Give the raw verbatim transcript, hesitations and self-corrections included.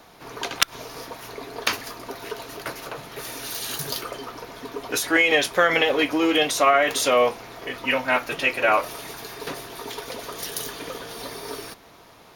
The screen is permanently glued inside, so you don't have to take it out.